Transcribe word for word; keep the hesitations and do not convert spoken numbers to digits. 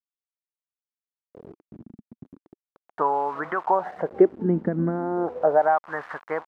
तो वीडियो को स्किप नहीं करना। अगर आपने स्किप